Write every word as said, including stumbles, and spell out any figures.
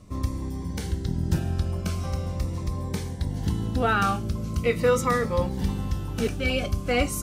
Wow, it feels horrible. This